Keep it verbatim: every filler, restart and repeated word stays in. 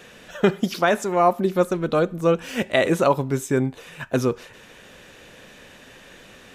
Ich weiß überhaupt nicht, was er bedeuten soll. Er ist auch ein bisschen, also